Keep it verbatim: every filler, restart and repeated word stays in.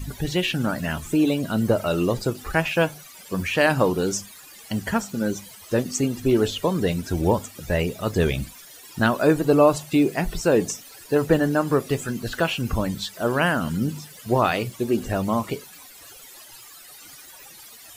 the position right now, feeling under a lot of pressure from shareholders, and customers don't seem to be responding to what they are doing. Now, over the last few episodes, there have been a number of different discussion points around why the retail market